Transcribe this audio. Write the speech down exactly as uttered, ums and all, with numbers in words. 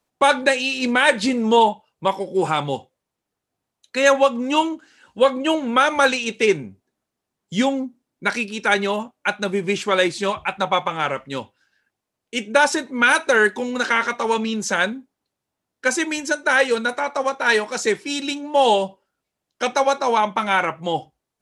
pag nai-imagine mo, makukuha mo. Kaya wag nyong, wag nyong mamaliitin yung nakikita nyo at nabivisualize nyo at napapangarap nyo. It doesn't matter kung nakakatawa minsan, kasi minsan tayo, natatawa tayo kasi feeling mo, katawa-tawa ang pangarap mo.